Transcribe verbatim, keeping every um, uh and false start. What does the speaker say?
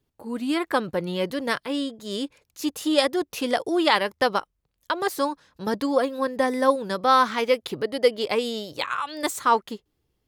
Courier company ꯑꯗꯨꯅ ꯑꯩꯒꯤ ꯆꯤꯊꯤ ꯑꯗꯨ ꯊꯤꯜꯂꯛꯎ ꯌꯥꯔꯛꯇꯕ ꯑꯃꯁꯨꯡ ꯃꯗꯨ ꯑꯩꯉꯣꯟꯗ ꯂꯧꯅꯕ ꯍꯥꯏꯔꯛꯈꯤꯕꯗꯨꯗꯒꯤ ꯑꯩ ꯌꯥꯝꯅ ꯁꯥꯎꯈꯤ꯫